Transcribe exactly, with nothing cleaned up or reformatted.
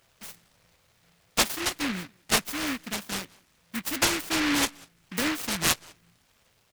足元にご注意ください。いちばん線の電車が